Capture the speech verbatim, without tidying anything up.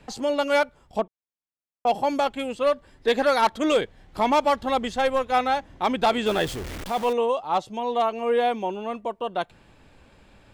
আজমল ডাঙৰীয়াক অসমবাসীৰ ওচৰত তেখেতক আঁঠুলৈ ক্ষমা প্ৰাৰ্থনা বিচাৰিবৰ কাৰণে আমি দাবী জনাইছোঁ। কথা বলো আজমল ডাঙৰীয়াই মনোনয়ন পত্ৰ দাখিল